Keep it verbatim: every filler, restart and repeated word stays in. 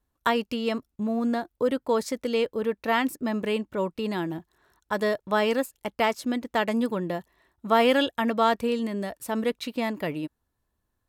ഐടിഎം മൂന്ന് ഒരു കോശത്തിലെ ഒരു ട്രാൻസ് മെംബ്രേൻ പ്രോട്ടീനാണ്, അത് വൈറസ് അറ്റാച്ച്മെന്റ് തടഞ്ഞുകൊണ്ട് വൈറൽ അണുബാധയിൽ നിന്ന് സംരക്ഷിക്കാൻ കഴിയും.